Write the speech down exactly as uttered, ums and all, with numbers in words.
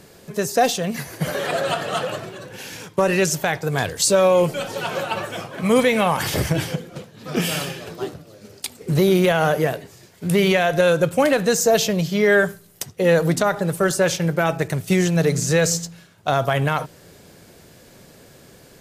This session, but it is the fact of the matter. So, moving on. the uh, yeah, the uh, the the point of this session here, uh, we talked in the first session about the confusion that exists uh, by not